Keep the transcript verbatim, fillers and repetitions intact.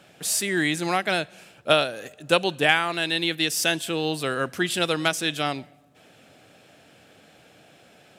series, and we're not going to uh, double down on any of the essentials or, or preach another message on